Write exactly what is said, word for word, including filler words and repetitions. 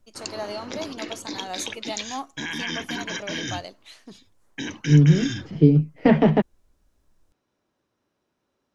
dicho que era de hombres y no pasa nada, así que te animo cien por ciento a que pruebes el pádel. Ujú, sí.